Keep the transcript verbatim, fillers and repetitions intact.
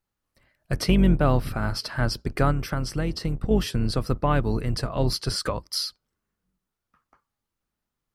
A team in Belfast has begun translating portions of the Bible into Ulster Scots.